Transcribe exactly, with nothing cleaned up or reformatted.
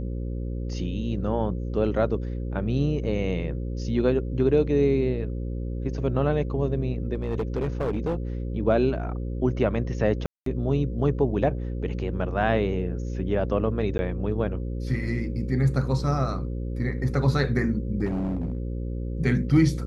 Sí, no, todo el rato. A mí, eh, sí, yo, creo- yo creo que Christopher Nolan es como de mi, de mis directores favoritos. Igual, ah, últimamente se ha hecho muy, muy popular, pero es que en verdad eh, se lleva todos los méritos, es muy bueno. Sí, y tiene esta cosa, tiene esta cosa del, del, del twist